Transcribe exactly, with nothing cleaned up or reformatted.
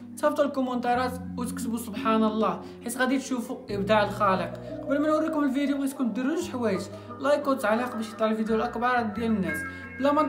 صيفطوا الكومنتات وتكتبوا سبحان الله، حيت غادي تشوفوا ابداع الخالق. قبل ما نوريكم الفيديو بغيتكم ديروا جوج حوايج، لايك وتعليق باش يطلع الفيديو لاكبر ديال الناس. بلا ما